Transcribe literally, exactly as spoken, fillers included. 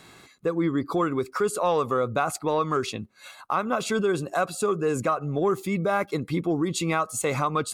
that we recorded with Chris Oliver of Basketball Immersion. I'm not sure there's an episode that has gotten more feedback and people reaching out to say how much